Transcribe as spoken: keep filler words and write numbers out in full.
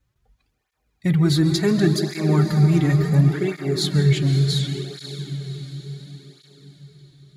It was intended to be more comedic than previous versions.